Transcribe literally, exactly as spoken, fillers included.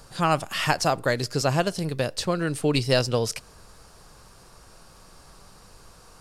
kind of had to upgrade is because I had to think about two hundred forty thousand dollars